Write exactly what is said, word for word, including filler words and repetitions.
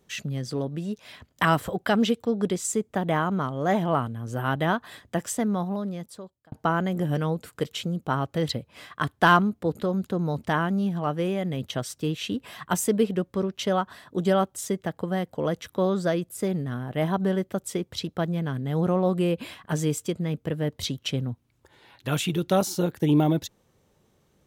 už mě zlobí. A v okamžiku, kdy si ta dáma lehla na záda, tak se mohlo něco kapánek hnout v krční páteři. A tam potom to motání hlavy je nejčastější. Asi bych doporučila udělat si takové kolečko, zajít si na rehabilitaci, případně na neurologii a zjistit nejprve příčinu. Další dotaz, který máme